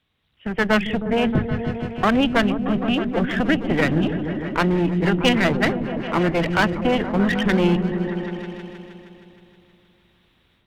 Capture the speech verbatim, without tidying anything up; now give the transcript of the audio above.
শ্রোতা দর্শকদের অনেক অনেক প্রীতি ও শুভেচ্ছা জানিয়ে আমি রোকেয়া হায়দার আমাদের আজকের অনুষ্ঠানে